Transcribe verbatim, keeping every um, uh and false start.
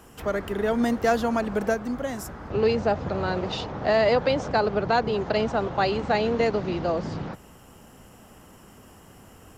para que realmente haja uma liberdade de imprensa. Luísa Fernandes, eu penso que a liberdade de imprensa no país ainda é duvidosa.